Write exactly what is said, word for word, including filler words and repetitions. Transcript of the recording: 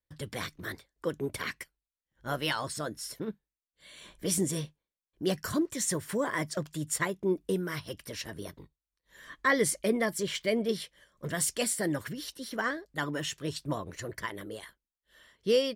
Der Bergmann, guten Tag. Oh, wer auch sonst. Hm? Wissen Sie, mir kommt es so vor, als ob die Zeiten immer hektischer werden. Alles ändert sich ständig, und was gestern noch wichtig war, darüber spricht morgen schon keiner mehr. Jeden